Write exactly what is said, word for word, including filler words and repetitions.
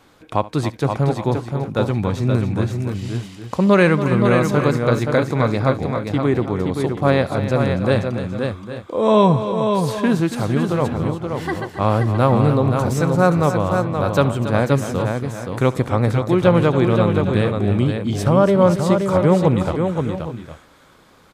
밥도 직접 해먹고 나 좀 멋있는데 콧노래를 부르며 설거지까지 깔끔하게 하고 티비를 보려고 소파에 앉았는데 어 슬슬 잠이 오더라고요. 아 나 오늘 너무 갓생사했나봐. 낮잠 좀 자야겠어. 그렇게 방에서 꿀잠을 자고 일어났는데 몸이 이상하리만치 가벼운 겁니다.